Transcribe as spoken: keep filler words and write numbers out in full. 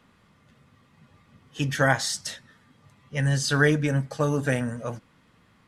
He dressed in his Arabian clothing of